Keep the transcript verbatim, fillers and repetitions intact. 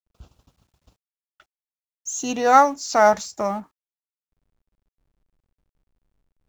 сериал царство